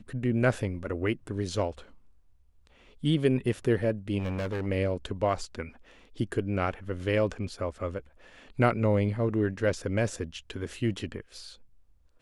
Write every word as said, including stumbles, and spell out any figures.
could do nothing but await the result. Even if there had been another mail to Boston, he could not have availed himself of it, not knowing how to address a message to the fugitives.